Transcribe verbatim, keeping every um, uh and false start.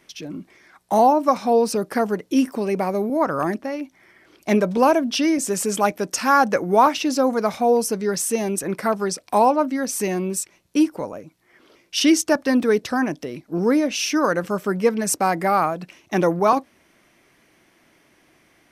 all the holes are covered equally by the water, aren't they? And the blood of Jesus is like the tide that washes over the holes of your sins and covers all of your sins equally. She stepped into eternity, reassured of her forgiveness by God and a welcome